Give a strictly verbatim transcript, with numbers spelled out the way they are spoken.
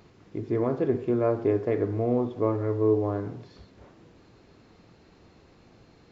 if they wanted to kill us they attack the most vulnerable ones